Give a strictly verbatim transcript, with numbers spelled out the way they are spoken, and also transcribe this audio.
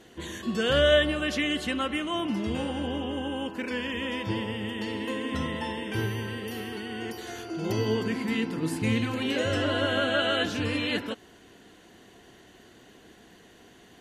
День лежить на білому крилі, подих вітру схилює жито.